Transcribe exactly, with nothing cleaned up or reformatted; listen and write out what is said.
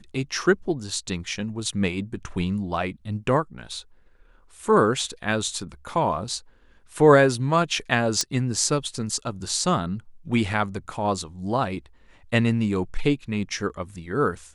a triple distinction was made between light and darkness. First, as to the cause, for as much as in the substance of the sun we have the cause of light, and in the opaque nature of the earth